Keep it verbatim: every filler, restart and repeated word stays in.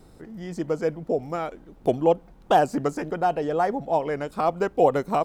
ยี่สิบเปอร์เซ็นต์ ผมอะผมลด แปดสิบเปอร์เซ็นต์ ก็ได้แต่อย่าไล่ผมออกเลยนะครับได้โปรดนะครับ